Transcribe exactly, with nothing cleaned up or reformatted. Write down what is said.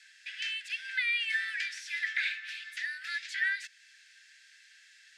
已经没有人相爱，怎么这